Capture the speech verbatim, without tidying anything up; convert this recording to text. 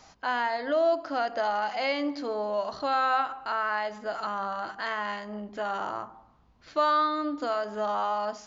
I looked into her eyes uh, and uh, found the